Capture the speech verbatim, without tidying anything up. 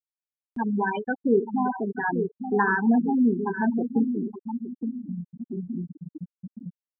ทำไว้ก็คือแค่เป็นการล้างไม่ให้มีการเกิดขึ้นอีก